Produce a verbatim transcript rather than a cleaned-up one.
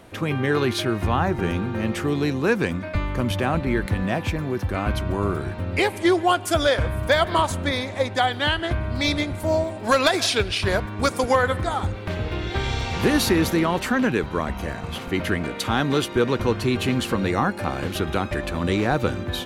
Between merely surviving and truly living comes down to your connection with God's Word. If you want to live, there must be a dynamic, meaningful relationship with the Word of God. This is The Alternative Broadcast, featuring the timeless biblical teachings from the archives of Doctor Tony Evans.